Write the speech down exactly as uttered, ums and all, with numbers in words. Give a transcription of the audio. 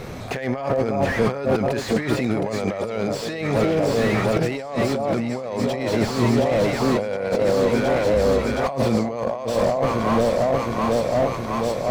came up and heard them disputing with one another, and seeing that he answered them well, Jesus uh, answered them well, answered them well, answered them well, answered them well, answered them well.